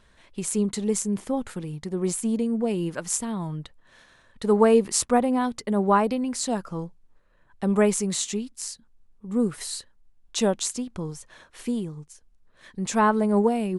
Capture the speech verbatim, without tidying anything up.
He seemed to listen thoughtfully to the receding wave of sound, to the wave spreading out in a widening circle, embracing streets, roofs, church steeples, fields, and travelling away